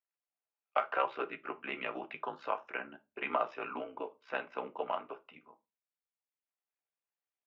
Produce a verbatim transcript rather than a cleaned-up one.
A causa dei problemi avuti con Suffren, rimase a lungo senza un comando attivo.